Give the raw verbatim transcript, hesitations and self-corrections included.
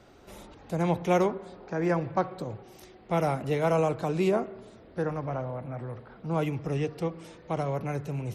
Tenemos claro que había un pacto para llegar a la alcaldía, pero no para gobernar Lorca. No hay un proyecto para gobernar este municipio.